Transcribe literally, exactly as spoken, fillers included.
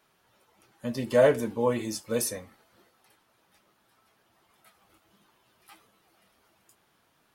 And he gave the boy his blessing.